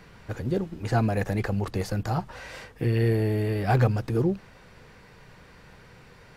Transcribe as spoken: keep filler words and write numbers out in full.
kan jedhu isaan mari'atanii kan murteessan ta'a. Hagammatti garuu